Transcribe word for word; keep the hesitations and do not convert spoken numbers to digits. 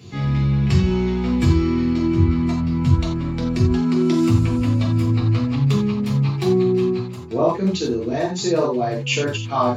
Welcome to the Lansdale Life Church podcast.